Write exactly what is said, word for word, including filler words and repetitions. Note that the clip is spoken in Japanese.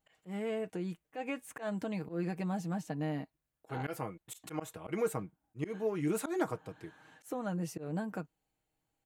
えーと、いっかげつかんとにかく追いかけ回しましたね。これ皆さん知ってました？有森さん入部を許されなかったっていう。そうなんですよ。なんか